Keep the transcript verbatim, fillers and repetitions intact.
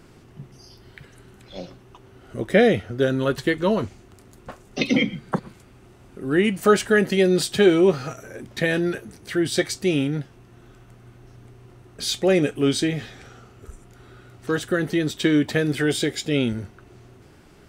Okay, then let's get going. Read First Corinthians two, ten through sixteen. Explain it, Lucy. First Corinthians two, ten through sixteen.